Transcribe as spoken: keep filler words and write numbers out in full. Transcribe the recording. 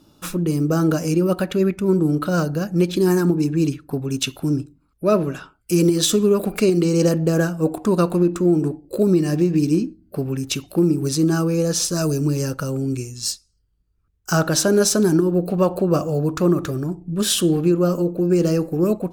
fudde embanga eri wakati w'ebitundu nkaaga ne kinaana mu bibiri ku buli kikumi. Wabula eno esuubirwa okukendeerera ddala okutuuka ku bitundu kkumi na bibiri ku buli kikumi we zinaaweera ssaawa emu ey'akawungeezi. Akasanasana n'obukubakuba obutonotono busuubirwa okubeerayo ku lwokutaano